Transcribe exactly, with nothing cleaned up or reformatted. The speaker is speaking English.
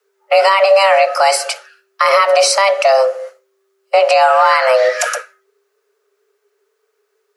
Regarding your request, I have decided to hit your warning.